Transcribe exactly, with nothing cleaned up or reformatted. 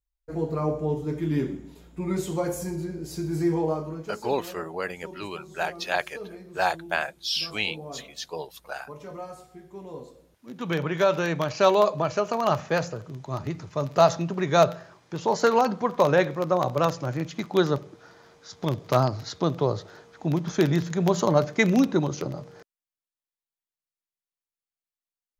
encontrar o ponto de equilíbrio. Tudo isso vai se, se desenrolar durante a, a golfer wearing a blue and black jacket and black pants swings his golf club. Forte abraço, fique conosco. Muito bem, obrigado aí, Marcelo. Marcelo estava na festa com a Rita, fantástico, muito obrigado. O pessoal saiu lá de Porto Alegre para dar um abraço na gente, que coisa espantosa, espantosa. Fico muito feliz, fico emocionado, fiquei muito emocionado.